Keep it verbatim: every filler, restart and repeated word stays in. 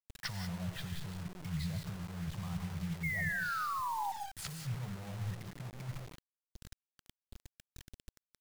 trying to actually see exactly where his marking is going to go.